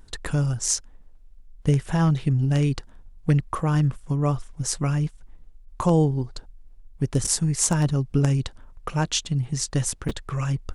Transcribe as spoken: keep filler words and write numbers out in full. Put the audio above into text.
to curse. They found him laid, when crime for wrath was rife, cold, with the suicidal blade clutched in his desperate gripe.